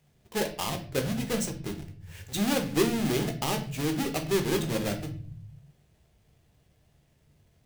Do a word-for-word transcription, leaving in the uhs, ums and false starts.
क्या आप कभी भी कर सकते हैं? जी हाँ, दिन में आप जो भी अपने रोजमर्रा के